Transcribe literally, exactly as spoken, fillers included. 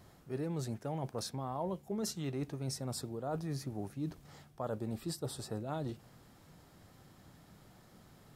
Veremos então na próxima aula como esse direito vem sendo assegurado e desenvolvido para benefício da sociedade